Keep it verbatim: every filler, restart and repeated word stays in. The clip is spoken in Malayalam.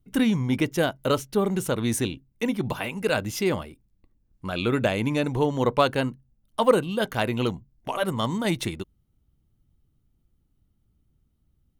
ഇത്രയും മികച്ച റെസ്റ്റോറന്റ് സർവീസിൽ എനിക്ക് ഭയങ്കര അതിശയമായി. നല്ലൊരു ഡൈനിംഗ് അനുഭവം ഉറപ്പാക്കാൻ അവർ എല്ലാ കാര്യങ്ങളും വളരെ നന്നായി ചെയ്തു.